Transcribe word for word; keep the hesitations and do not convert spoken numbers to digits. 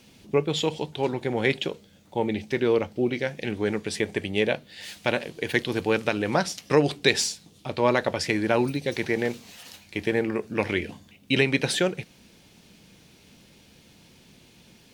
propios ojos todo lo que hemos hecho como Ministerio de Obras Públicas en el gobierno del presidente Piñera para efectos de poder darle más robustez a toda la capacidad hidráulica que tienen, que tienen los ríos. Y la invitación es